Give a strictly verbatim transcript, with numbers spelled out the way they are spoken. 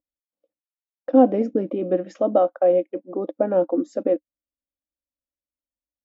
Kāda izglītība ir vislabākā, ja grib gūt panākumus sabiedrībā?